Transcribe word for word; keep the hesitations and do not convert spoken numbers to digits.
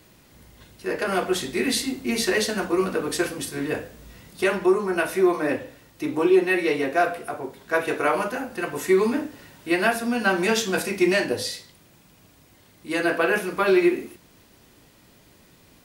Και θα κάνουμε απλώς συντήρηση, ίσα ίσα να μπορούμε να τα απεξέλθουμε στη δουλειά. Και αν μπορούμε να φύγουμε την πολλή ενέργεια για κάποια, από κάποια πράγματα, την αποφύγουμε για να έρθουμε να μειώσουμε αυτή την ένταση. Για να επανέλθουν πάλι